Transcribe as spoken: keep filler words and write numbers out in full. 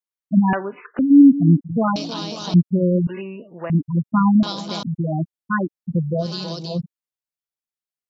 and I was screaming and crying uncontrollably when I found out that their height, the body was